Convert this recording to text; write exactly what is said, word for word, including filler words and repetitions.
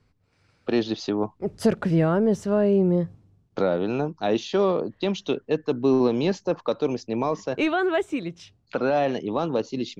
прежде всего. Церквями своими. Правильно. А еще тем, что это было место, в котором снимался... Иван Васильевич. Правильно, Иван Васильевич